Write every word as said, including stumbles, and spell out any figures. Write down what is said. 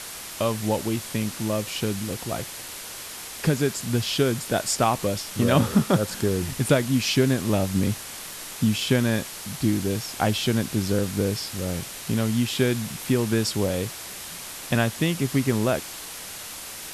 of what we think love should look like. Because it's the shoulds that stop us, you right. know? That's good. It's like, you shouldn't love me. You shouldn't do this. I shouldn't deserve this. Right. You know, you should feel this way. And I think if we can let